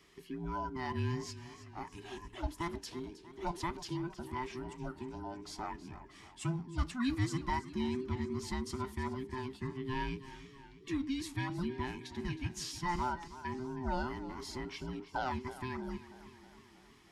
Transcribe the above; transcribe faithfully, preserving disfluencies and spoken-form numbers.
If you will, that is, uh, helps to have a team, helps to have a team of professionals working alongside you. So let's revisit that theme, but in the sense of a family bank here today. Do these family banks, do they get set up and run essentially by the family?